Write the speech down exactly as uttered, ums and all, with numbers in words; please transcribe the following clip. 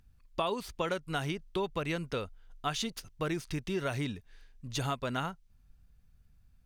पाऊस पडत नाही तोपर्यंत अशीच परिस्थिती राहील, जहाँपनाह.